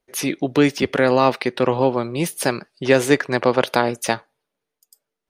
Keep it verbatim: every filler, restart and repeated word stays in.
ці убиті прилавки торговим місцем, язик не повертається.